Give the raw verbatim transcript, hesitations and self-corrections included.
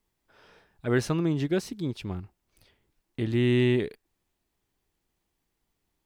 A versão do mendigo é a seguinte, mano. Ele...